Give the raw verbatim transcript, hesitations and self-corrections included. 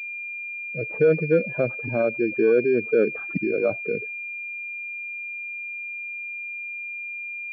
A candidate has to have the majority of votes to be elected.